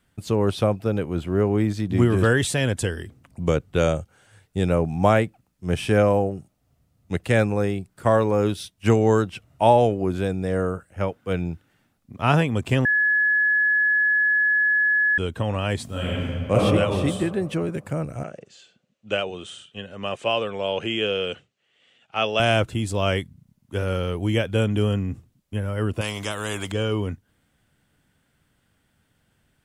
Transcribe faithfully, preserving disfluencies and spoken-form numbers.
or something. It was real easy to. We were just, very sanitary. But uh, you know, Mike, Michelle, McKinley, Carlos, George, all was in there helping. I think McKinley. The Kona Ice thing. Well, she, that was, she did enjoy the Kona Ice. That was, you know, my father-in-law, he, uh, I laughed. He's like, uh, we got done doing, you know, everything and got ready to go. And